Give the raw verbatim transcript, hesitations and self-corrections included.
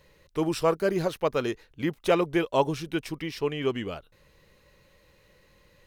তবু সরকারি হাসপাতালে লিফট চালকদের অঘোষিত ছুটি শনি রবিবার